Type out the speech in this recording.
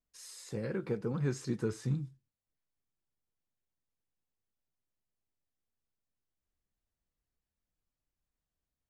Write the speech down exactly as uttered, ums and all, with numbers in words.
Sério que é tão restrito assim?